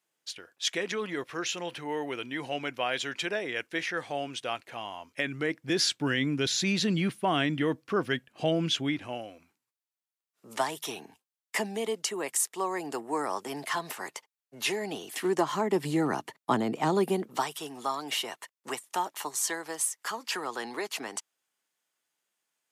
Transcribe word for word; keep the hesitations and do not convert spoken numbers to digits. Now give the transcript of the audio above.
Schedule your personal tour with a new home advisor today at Fisher Homes dot com and make this spring the season you find your perfect home sweet home. Viking, committed to exploring the world in comfort. Journey through the heart of Europe on an elegant Viking longship with thoughtful service, cultural enrichment,